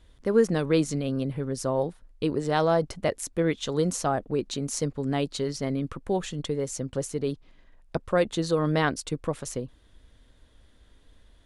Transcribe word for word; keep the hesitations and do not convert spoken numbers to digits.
There was no reasoning in her resolve. It was allied to that spiritual insight which, in simple natures and in proportion to their simplicity, approaches or amounts to prophecy.